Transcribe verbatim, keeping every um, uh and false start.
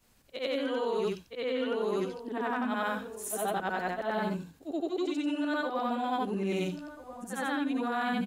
Eloi, Eloi, lama sabakatani. Ukujinga kwa maune. Zambi wani,